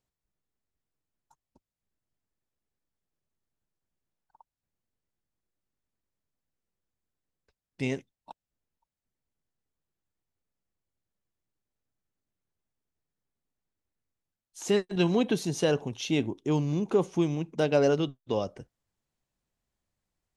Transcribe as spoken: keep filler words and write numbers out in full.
Tem- Sendo muito sincero contigo, eu nunca fui muito da galera do Dota.